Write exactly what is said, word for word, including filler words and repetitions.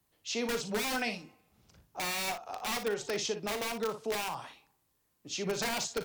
She was warning uh, others they should no longer fly. She was asked the